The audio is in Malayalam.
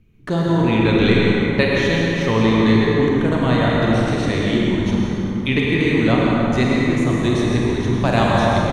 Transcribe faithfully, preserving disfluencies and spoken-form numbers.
കമോ റീഡറിലെ ടെക്ഷൻ ഷോലെയുടെ ഉത്കടമായ ദൃശ്യശൈലിയെക്കുറിച്ചും ഇടയ്ക്കിടെയുള്ള ജനകീയ സന്ദേശത്തെക്കുറിച്ചും പരാമർശിക്കുന്നു.